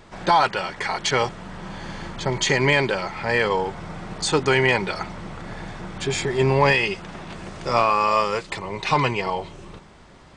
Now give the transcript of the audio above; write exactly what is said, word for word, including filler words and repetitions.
大的卡车，像前面的还有侧对面的，这是因为呃，可能他们要